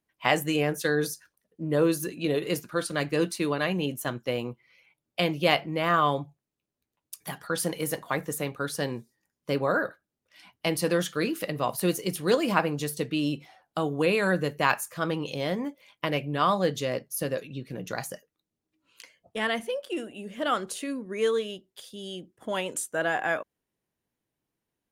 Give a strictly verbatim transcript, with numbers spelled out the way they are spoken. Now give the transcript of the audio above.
has the answers, knows, you know, is the person I go to when I need something. And yet now that person isn't quite the same person they were. And so there's grief involved. So it's, it's really having just to be aware that that's coming in and acknowledge it so that you can address it. Yeah. And I think you, you hit on two really key points that I, I